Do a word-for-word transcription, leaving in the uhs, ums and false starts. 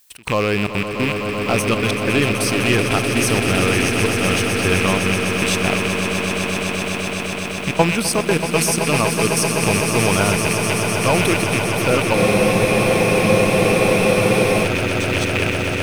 تو کارهای نامجو از دانشکده موسیقی تقدیس هنرهای دانشگاه تهران بیشتر بود. نامجو سال هزار و سیصد و هفتاد و سه کنکور منعقد و اونطور که دختر خانم